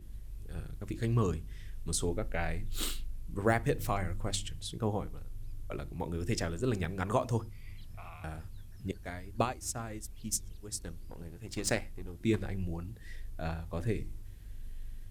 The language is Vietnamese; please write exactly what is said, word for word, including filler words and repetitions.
uh, các vị khách mời một số các cái rapid fire questions, những câu hỏi mà gọi là mọi người có thể trả lời rất là ngắn ngắn gọn thôi. Uh, những cái bite size piece of wisdom mọi người có thể chia sẻ. Thì đầu tiên là anh muốn uh, có thể